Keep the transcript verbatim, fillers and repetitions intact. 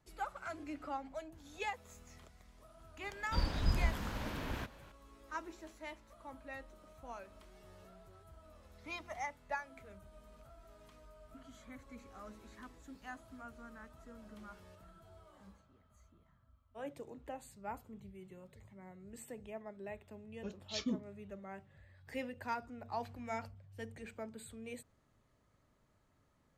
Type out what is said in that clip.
Ist doch angekommen und jetzt, genau jetzt, habe ich das Heft komplett voll. Rewe-App, danke. Wirklich heftig aus. Ich habe zum ersten Mal so eine Aktion gemacht. Und jetzt hier. Leute, und das war's mit dem Video. Der Kanal Mister German Like dominiert und heute haben wir wieder mal Rewe-Karten aufgemacht. Seid gespannt, bis zum nächsten Mal.